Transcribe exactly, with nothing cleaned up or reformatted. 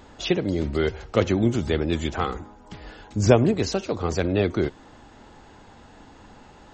실업용부 가지 운주 때문에 주탄 잠님께 사초 강사는 내그